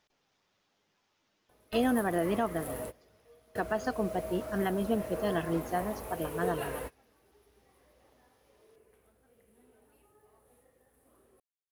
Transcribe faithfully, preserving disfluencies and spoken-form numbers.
Era una verdadera obra d'art, capaç de competir amb la més ben feta de les realitzades per la mà de l'home.